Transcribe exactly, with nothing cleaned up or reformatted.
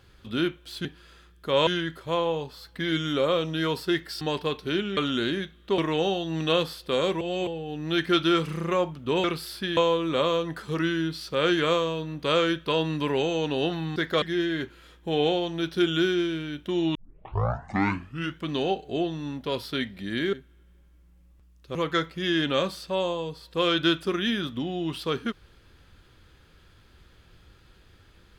Dypsi kaikaskyllän jo siksmata till litoron nästeron icke dirabdorsialen krysäjän täitandron om tekagi on till lito hypno onta segi Tragakina sas taide tris dusa hyp